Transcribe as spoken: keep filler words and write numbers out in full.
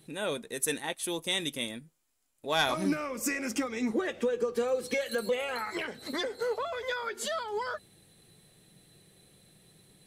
No, it's an actual candy cane. Wow. Oh no, Santa's coming! Quick, Twinkle Toes, get in the bag! Oh no, it's not working!